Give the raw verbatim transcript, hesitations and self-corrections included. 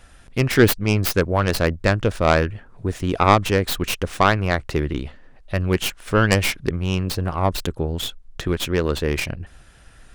Interest means that one is identified with the objects which define the activity and which furnish the means and obstacles to its realization.